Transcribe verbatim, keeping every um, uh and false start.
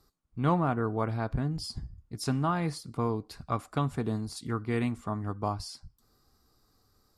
No matter what happens, it's a nice vote of confidence you're getting from your boss.